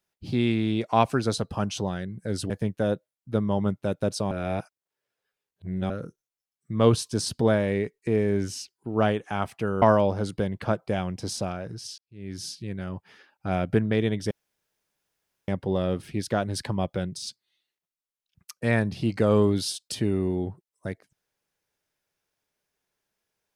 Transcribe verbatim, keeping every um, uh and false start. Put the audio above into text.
he offers us a punchline as well. I think that the moment that that's on uh, no, most display is right after Carl has been cut down to size. He's, you know, uh, been made an example of, he's gotten his comeuppance, and he goes to like